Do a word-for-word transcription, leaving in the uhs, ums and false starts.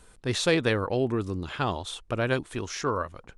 They say they are older than the house, but I don't feel sure of it.